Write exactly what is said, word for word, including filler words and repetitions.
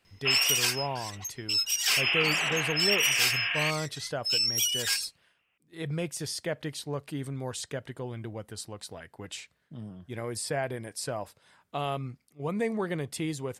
dates that are wrong to like there, there's a little, there's a bunch of stuff that make this, it makes the skeptics look even more skeptical into what this looks like, which, mm. you know, is sad in itself. Um, one thing we're going to tease with,